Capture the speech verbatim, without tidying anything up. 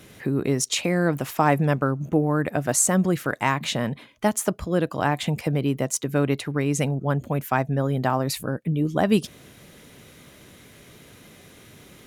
who is chair of the five-member Board of Assembly for Action. That's the political action committee that's devoted to raising one point five million dollars for a new levy.